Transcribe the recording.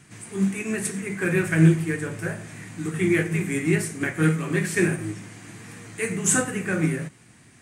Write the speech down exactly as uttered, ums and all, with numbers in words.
उन तीन में से भी एक करियर फाइनल किया जाता है looking at the various macro economic scenario. एक दूसरा तरीका भी है